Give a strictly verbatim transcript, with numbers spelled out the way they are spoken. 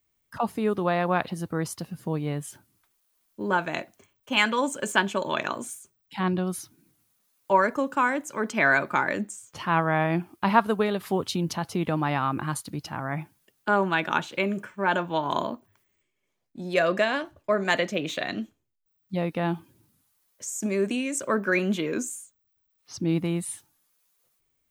Coffee all the way. I worked as a barista for four years. Love it. Candles, essential oils. Candles. Oracle cards or tarot cards? Tarot. I have the Wheel of Fortune tattooed on my arm. It has to be tarot. Oh my gosh, incredible. Yoga or meditation? Yoga. Smoothies or green juice? Smoothies.